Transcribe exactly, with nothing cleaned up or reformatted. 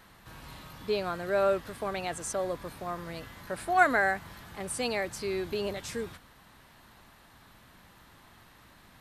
being on the road, performing as a solo performer, performer and singer, to being in a troupe.